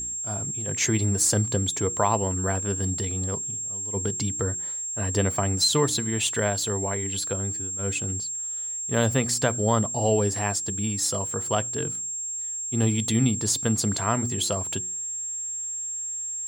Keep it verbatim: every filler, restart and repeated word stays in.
um, you know, treating the symptoms to a problem rather than digging a, you know, a little bit deeper and identifying the source of your stress or why you're just going through the motions. You know, I think step one always has to be self-reflective. You know, you do need to spend some time with yourself to